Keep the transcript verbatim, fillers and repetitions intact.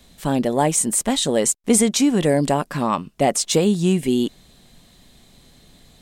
Find a licensed specialist, visit Juvederm dot com. That's J U V